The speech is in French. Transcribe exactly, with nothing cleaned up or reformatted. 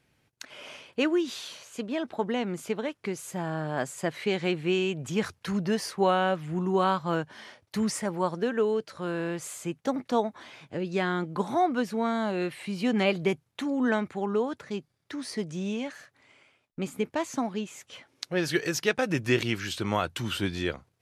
Et oui, c'est bien le problème. C'est vrai que ça ça fait rêver, dire tout de soi, vouloir, heu, tout savoir de l'autre, heu, c'est tentant. Heu, il y a un grand besoin, heu, fusionnel d'être tout l'un pour l'autre et tout se dire, mais ce n'est pas sans risque. Oui, est-ce que est-ce qu'il y a pas des dérives justement à tout se dire?